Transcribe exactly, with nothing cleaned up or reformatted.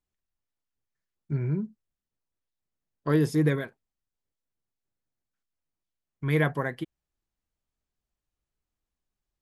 Ujú. Oye, sí, de ver. Mira, por aquí.